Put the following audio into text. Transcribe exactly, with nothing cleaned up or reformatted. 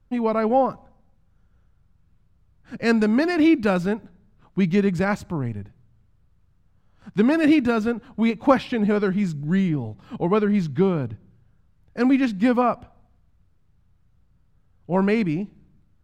me what I want. And the minute he doesn't, we get exasperated. The minute he doesn't, we question whether he's real or whether he's good. And we just give up. Or maybe